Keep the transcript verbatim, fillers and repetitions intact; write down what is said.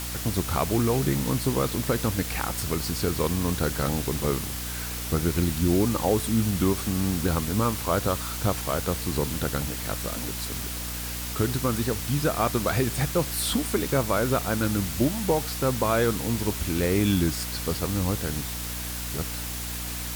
sagt man so, Carbo-Loading und sowas und vielleicht noch eine Kerze, weil es ist ja Sonnenuntergang und weil, weil wir Religion ausüben dürfen. Wir haben immer am Freitag, Karfreitag zu Sonnenuntergang eine Kerze angezündet. Könnte man sich auf diese Art und Weise, jetzt hat doch zufälligerweise einer eine Boombox dabei und unsere Playlist. Was haben wir heute eigentlich?